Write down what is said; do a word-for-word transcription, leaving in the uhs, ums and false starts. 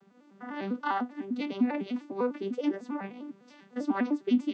I'm up and getting ready for P T this morning. This morning's P T